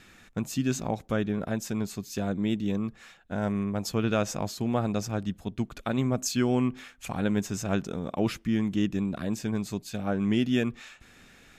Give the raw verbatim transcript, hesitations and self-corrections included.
Man sieht es auch bei den einzelnen sozialen Medien. Ähm, man sollte das auch so machen, dass halt die Produktanimation, vor allem wenn es halt äh, ausspielen geht in einzelnen sozialen Medien,